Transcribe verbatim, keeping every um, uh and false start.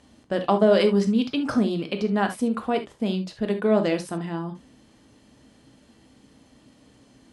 But although it was neat and clean, it did not seem quite the thing to put a girl there somehow.